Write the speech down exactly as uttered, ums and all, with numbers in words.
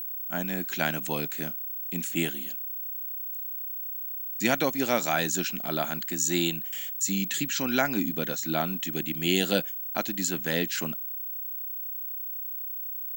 eine kleine Wolke in Ferien. Sie hatte auf ihrer Reise schon allerhand gesehen. Sie trieb schon lange über das Land, über die Meere, hatte diese Welt schon